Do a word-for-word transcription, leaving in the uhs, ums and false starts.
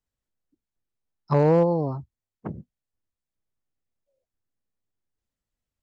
โอ้